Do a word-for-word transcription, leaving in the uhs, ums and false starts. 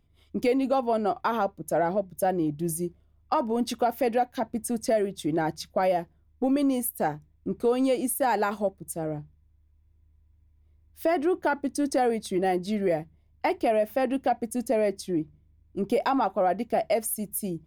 nke ndị gọvanọ ahọpụtara ahọpụta na-eduzi. Ọ bụ nchịkwa Federal Capital Territory na-achịkwa ya, bụ minista nke onye isi ala họpụtara. Federal Capital Territory Nigeria ekere Federal Capital Territory nke amakwara dịka F C T